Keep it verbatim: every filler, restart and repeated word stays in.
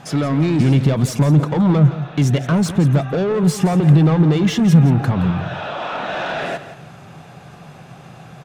Unity of Islamic Ummah is the aspect that all Islamic denominations have in common.